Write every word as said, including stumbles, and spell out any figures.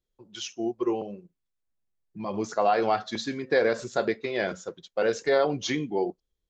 descubro um, uma música lá e um artista e me interessa em saber quem é, sabe? Parece que é um jingle